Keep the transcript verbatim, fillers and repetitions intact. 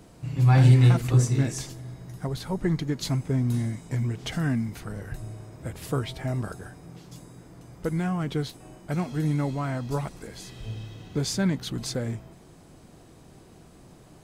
Imaginei que fosse isso. I was hoping to get something in return for that first hamburger. But now I just, I don't really know why I brought this. The cynics would say,